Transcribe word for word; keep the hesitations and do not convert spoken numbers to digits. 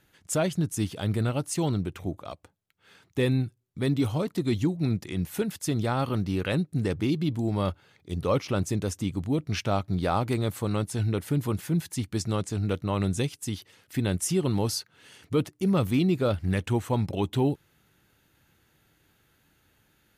zeichnet sich ein Generationenbetrug ab. Denn wenn die heutige Jugend in fünfzehn Jahren die Renten der Babyboomer, in Deutschland sind das die geburtenstarken Jahrgänge von neunzehnhundertfünfundfünfzig bis neunzehnhundertneunundsechzig, finanzieren muss, wird immer weniger netto vom Brutto